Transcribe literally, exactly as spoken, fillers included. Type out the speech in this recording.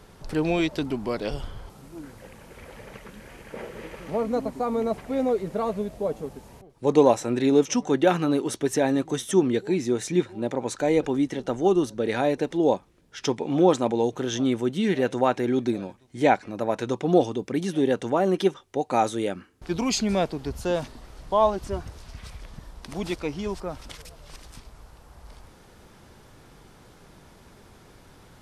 Прямуєте до берега. Можна так само на спину і зразу відкочуватися. Водолаз Андрій Левчук одягнений у спеціальний костюм, який, з його слів, не пропускає повітря та воду, зберігає тепло. Щоб можна було у крижаній воді рятувати людину. Як надавати допомогу до приїзду рятувальників, показує. Підручні методи – це палиця, будь-яка гілка.